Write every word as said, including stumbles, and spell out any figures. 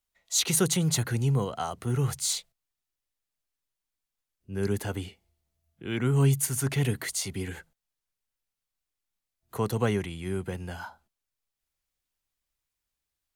色素沈着にもアプローチ。塗るたび潤い続ける唇。言葉より雄弁な